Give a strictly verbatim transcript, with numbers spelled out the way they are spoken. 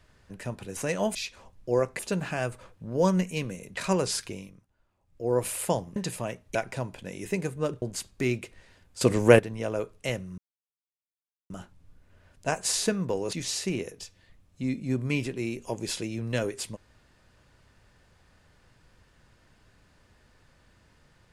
companies, they often or often have one image, colour scheme, or a font to identify that company. You think of McDonald's big sort of red and yellow M. That symbol, as you see it, you, you immediately, obviously, you know it's